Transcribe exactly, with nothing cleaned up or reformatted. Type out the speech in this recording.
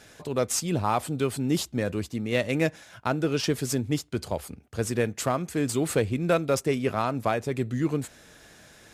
oder Zielhafen dürfen nicht mehr durch die Meerenge. Andere Schiffe sind nicht betroffen. Präsident Trump will so verhindern, dass der Iran weiter Gebühren